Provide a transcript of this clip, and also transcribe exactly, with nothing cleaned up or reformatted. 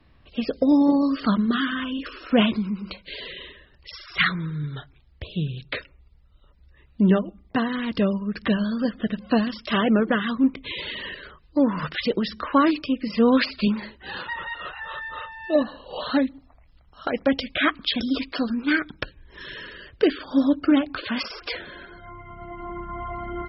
is all for my friend Sam Pig. Not bad, old girl, for the first time around. Oh, but it was quite exhausting. Oh, I, I'd better catch a little nap before breakfast.